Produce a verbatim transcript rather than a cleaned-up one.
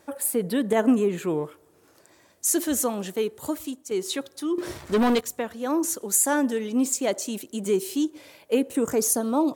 ces deux derniers jours. Ce faisant, je vais profiter surtout de mon expérience au sein de l'initiative I D E F I et plus récemment